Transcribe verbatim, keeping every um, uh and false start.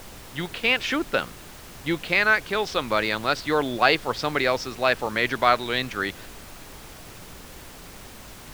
you can't shoot them. You cannot kill somebody unless your life or somebody else's life or major bodily injury